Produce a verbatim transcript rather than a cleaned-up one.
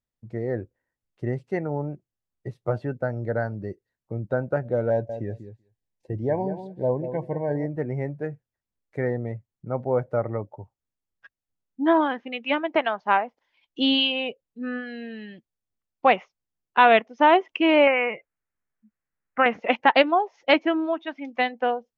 Gael, ¿crees que en un espacio tan grande, con tantas galaxias, seríamos la única forma de vida inteligente? Créeme, no puedo estar loco. No, definitivamente no, ¿sabes? Y, mm, pues, a ver, tú sabes que, pues, está hemos hecho muchos intentos